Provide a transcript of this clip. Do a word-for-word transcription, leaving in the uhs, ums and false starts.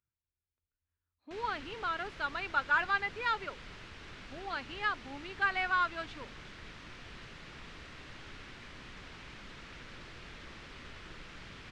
હું અહીં મારો સમય બગાડવા નથી આવ્યો. હું અહીં આ ભૂમિકા લેવા આવ્યો છું.